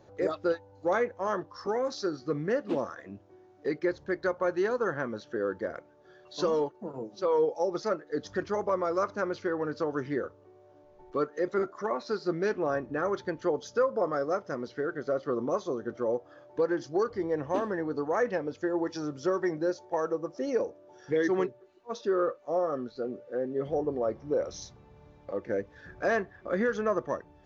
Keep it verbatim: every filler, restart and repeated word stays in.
If yep. the right arm crosses the midline, it gets picked up by the other hemisphere again. So, oh. so all of a sudden, it's controlled by my left hemisphere when it's over here. But if it crosses the midline, now it's controlled still by my left hemisphere, because that's where the muscles are controlled, but it's working in harmony with the right hemisphere, which is observing this part of the field. Very so cool. When you cross your arms and, and you hold them like this, okay? And uh, here's another part.